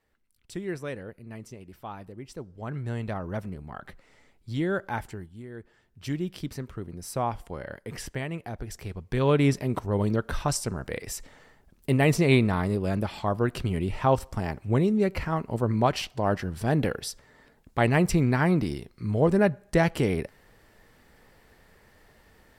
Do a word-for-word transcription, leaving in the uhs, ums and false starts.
Two years later, in nineteen eighty-five, they reached the one million dollars revenue mark. Year after year, Judy keeps improving the software, expanding Epic's capabilities, and growing their customer base. In nineteen eighty-nine, they land the Harvard Community Health Plan, winning the account over much larger vendors. By nineteen ninety, more than a decade